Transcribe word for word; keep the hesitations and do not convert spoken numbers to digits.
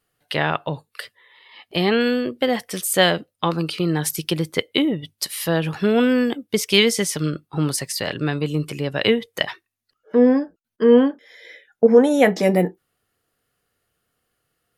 Och en berättelse av en kvinna sticker lite ut, för hon beskriver sig som homosexuell men vill inte leva ut det. Mm, mm. Och hon är egentligen den